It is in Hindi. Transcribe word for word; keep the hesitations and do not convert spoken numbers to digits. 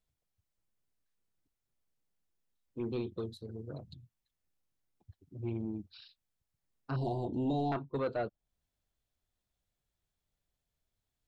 बिल्कुल सही बात है। हम्म। हाँ, मैं आपको बता